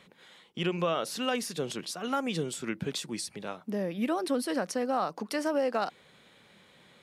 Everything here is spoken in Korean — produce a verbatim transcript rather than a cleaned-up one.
이른바 슬라이스 전술, 살라미 전술을 펼치고 있습니다. 네, 이런 전술 자체가 국제사회가